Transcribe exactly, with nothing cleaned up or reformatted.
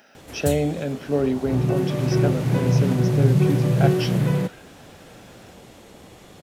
Shane and Flory went on to discover penicillin's therapeutic action.